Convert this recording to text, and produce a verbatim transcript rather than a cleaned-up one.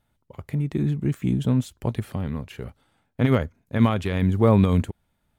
What can you do reviews on Spotify? I'm not sure. Anyway, M R James, well known to